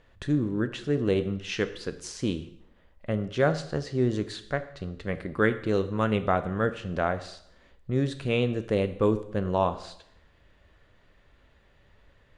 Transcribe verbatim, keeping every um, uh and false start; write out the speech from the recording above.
two richly laden ships at sea, and just as he was expecting to make a great deal of money by the merchandise, news came that they had both been lost.